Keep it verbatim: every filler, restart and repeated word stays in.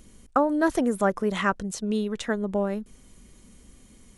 "Oh, nothing is likely to happen to me," returned the boy.